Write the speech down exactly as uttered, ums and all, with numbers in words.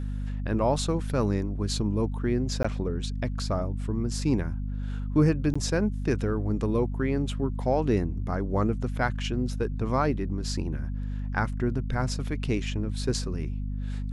and also fell in with some Locrian settlers exiled from Messina, who had been sent thither when the Locrians were called in by one of the factions that divided Messina after the pacification of Sicily,